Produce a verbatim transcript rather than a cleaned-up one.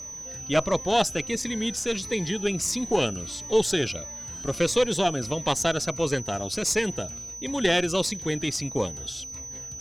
E a proposta é que esse limite seja estendido em cinco anos, ou seja, professores homens vão passar a se aposentar aos sessenta e mulheres aos cinquenta e cinco anos.